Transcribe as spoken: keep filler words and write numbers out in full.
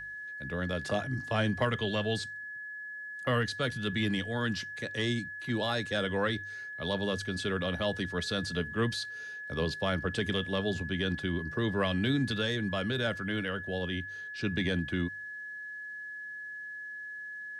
And during that time, fine particle levels are expected to be in the orange A Q I category, a level that's considered unhealthy for sensitive groups. And those fine particulate levels will begin to improve around noon today, and by mid-afternoon, air quality should begin to